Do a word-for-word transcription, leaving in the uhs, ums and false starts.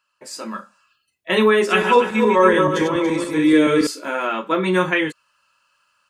next summer. Anyways, I hope you are enjoying these videos. Uh, let me know how you're